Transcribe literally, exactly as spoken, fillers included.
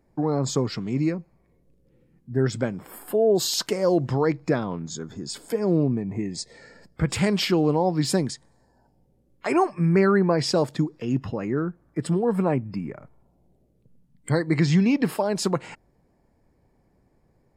on social media. There's been full-scale breakdowns of his film and his potential and all these things. I don't marry myself to a player. It's more of an idea. Right? Because you need to find someone...